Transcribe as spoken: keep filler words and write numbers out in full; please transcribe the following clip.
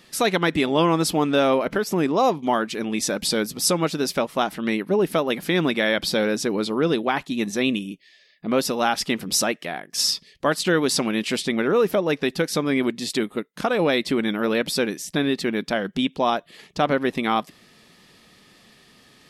Looks like I might be alone on this one, though. I personally love Marge and Lisa episodes, but so much of this fell flat for me. It really felt like a Family Guy episode, as it was really wacky and zany, and most of the laughs came from sight gags. Bart's story was somewhat interesting, but it really felt like they took something that would just do a quick cutaway to in an early episode, extended it to an entire B-plot, top everything off.